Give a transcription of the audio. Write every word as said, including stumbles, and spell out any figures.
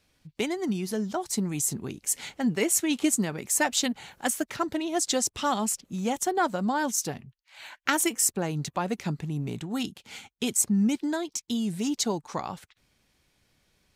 been in the news a lot in recent weeks, and this week is no exception as the company has just passed yet another milestone. As explained by the company midweek, its Midnight eVTOL craft